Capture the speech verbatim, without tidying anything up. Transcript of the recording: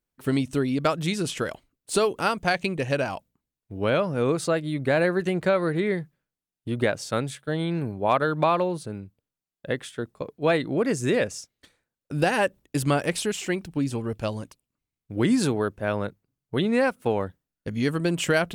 from E three about Jesus Trail. So I'm packing to head out. Well, it looks like you got everything covered here. You got sunscreen, water bottles, and extra... Clo- Wait, what is this? That is my extra strength weasel repellent. Weasel repellent? What do you need that for? Have you ever been trapped